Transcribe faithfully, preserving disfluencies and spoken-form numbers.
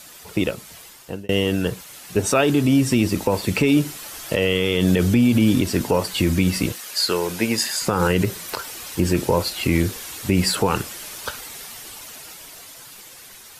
theta. And then the side D C is equals to K and the B D is equals to B C. So this side is equals to this one.